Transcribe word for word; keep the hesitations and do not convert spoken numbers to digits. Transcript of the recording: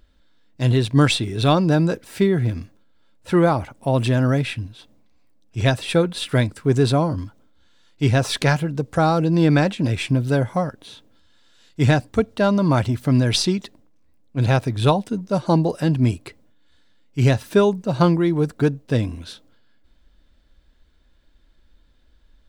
And his mercy is on them that fear him throughout all generations. He hath showed strength with his arm. He hath scattered the proud in the imagination of their hearts. He hath put down the mighty from their seat, and hath exalted the humble and meek. He hath filled the hungry with good things,